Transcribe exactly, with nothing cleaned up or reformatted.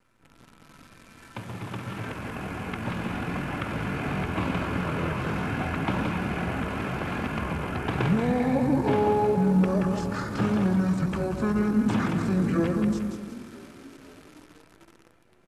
Confidence, confidence.